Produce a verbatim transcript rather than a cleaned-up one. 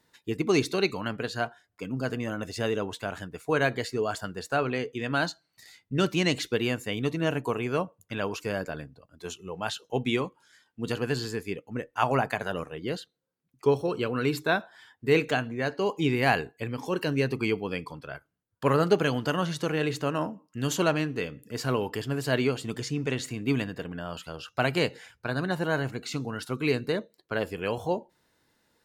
Y el tipo de histórico, una empresa que nunca ha tenido la necesidad de ir a buscar gente fuera, que ha sido bastante estable y demás, no tiene experiencia y no tiene recorrido en la búsqueda de talento. Entonces, lo más obvio muchas veces es decir, hombre, hago la carta a los reyes, cojo y hago una lista del candidato ideal, el mejor candidato que yo pueda encontrar. Por lo tanto, preguntarnos si esto es realista o no, no solamente es algo que es necesario, sino que es imprescindible en determinados casos. ¿Para qué? Para también hacer la reflexión con nuestro cliente, para decirle, ojo,